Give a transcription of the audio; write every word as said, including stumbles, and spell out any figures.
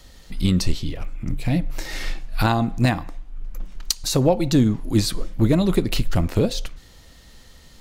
into here, okay? Um, now, so what we do is we're going to look at the kick drum first.